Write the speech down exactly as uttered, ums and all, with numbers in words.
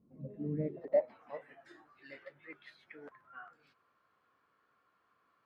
included the death of Lethbridge Stewart.